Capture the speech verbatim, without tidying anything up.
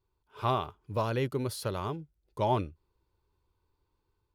ہاں، وعلیکم السلام! کون؟